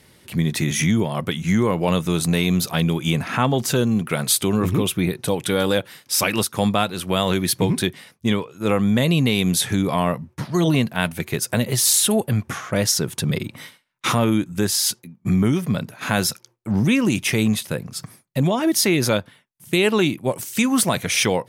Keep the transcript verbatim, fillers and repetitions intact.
community as you are, but you are one of those names. I know Ian Hamilton, Grant Stoner, of mm-hmm. course, we talked to earlier, Sightless Combat as well, who we spoke mm-hmm. to. You know, there are many names who are brilliant advocates, and it is so impressive to me how this movement has really changed things. And what I would say is a fairly, what feels like a short